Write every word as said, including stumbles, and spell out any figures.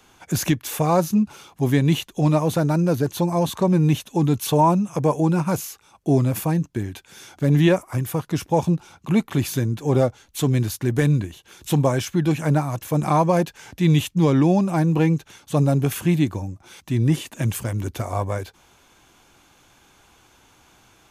Es gibt Phasen, wo wir nicht ohne Auseinandersetzung auskommen, nicht ohne Zorn, aber ohne Hass, ohne Feindbild. Wenn wir, einfach gesprochen, glücklich sind oder zumindest lebendig. Zum Beispiel durch eine Art von Arbeit, die nicht nur Lohn einbringt, sondern Befriedigung, die nicht entfremdete Arbeit.